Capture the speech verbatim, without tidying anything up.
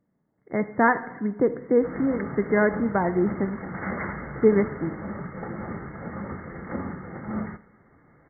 As such, we take safety and security violations seriously.